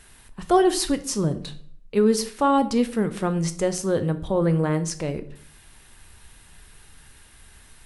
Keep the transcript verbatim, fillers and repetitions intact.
I thought of Switzerland. It was far different from this desolate and appalling landscape.